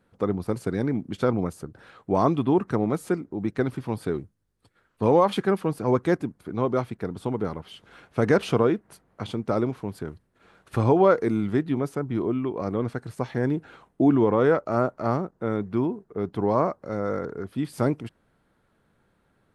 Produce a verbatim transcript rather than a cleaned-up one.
بطل مسلسل يعني، بيشتغل ممثل وعنده دور كممثل وبيتكلم فيه فرنساوي. فهو ما بيعرفش يتكلم فرنسي، هو كاتب ان هو بيعرف يتكلم بس هو ما بيعرفش. فجاب شرايط عشان تعلمه فرنساوي. فهو الفيديو مثلا بيقول له، انا انا فاكر صح يعني، قول ورايا ا ا دو تروا في خمسة.